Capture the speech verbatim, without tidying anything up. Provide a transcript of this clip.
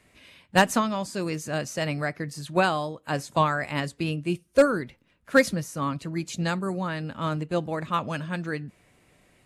That song also is uh, setting records as well as far as being the third Christmas song to reach number one on the Billboard Hot one hundred.